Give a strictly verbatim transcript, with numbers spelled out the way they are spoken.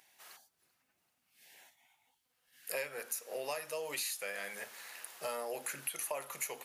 Evet, olay da o işte yani. O kültür farkı çok